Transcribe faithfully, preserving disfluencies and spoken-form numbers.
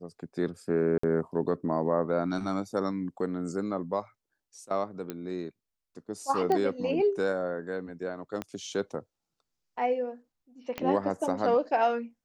قصص كتير في خروجات مع بعض. يعني أنا مثلا كنا نزلنا البحر الساعة واحدة بالليل. القصة واحدة ديت بالليل. ممتعة جامد يعني، وكان في الشتاء. ايوه، دي شكلها وواحد قصة صاحب مشوقة قوي.